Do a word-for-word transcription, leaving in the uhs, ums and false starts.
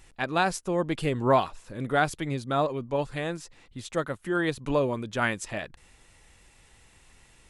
At last Thor became wroth, and grasping his mallet with both hands, he struck a furious blow on the giant's head.